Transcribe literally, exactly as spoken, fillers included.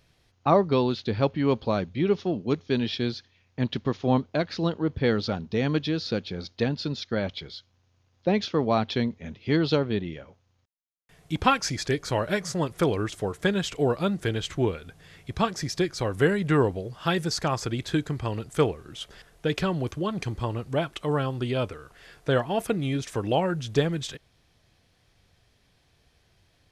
Our goal is to help you apply beautiful wood finishes and to perform excellent repairs on damages such as dents and scratches. Thanks for watching, and here's our video. Epoxy sticks are excellent fillers for finished or unfinished wood. Epoxy sticks are very durable, high-viscosity two-component fillers. They come with one component wrapped around the other. They are often used for large damaged